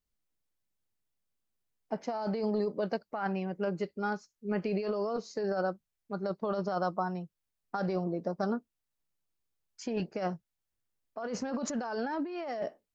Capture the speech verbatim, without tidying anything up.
अच्छा, आधी उंगली ऊपर तक पानी, मतलब जितना मटेरियल होगा उससे ज्यादा, मतलब थोड़ा ज्यादा पानी, आधी उंगली तक, है ना? ठीक है। और इसमें कुछ डालना भी है?